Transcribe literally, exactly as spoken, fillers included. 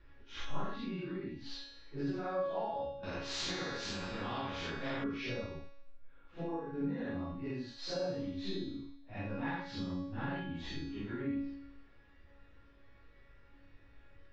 Twenty degrees is about all that Saracen thermometer ever show. For the minimum is seventy-two and the maximum ninety-two degrees.